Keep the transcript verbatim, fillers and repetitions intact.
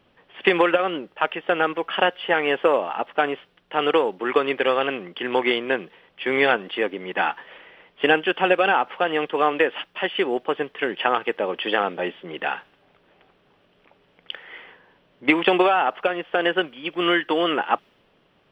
스핀볼락은 파키스탄 남부 카라치항에서 아프가니스탄으로 물건이 들어가는 길목에 있는 중요한 지역입니다. 지난주 탈레반은 아프간 영토 가운데 팔십오 퍼센트를 장악했다고 주장한 바 있습니다. 미국 정부가 아프가니스탄에서 미군을 도운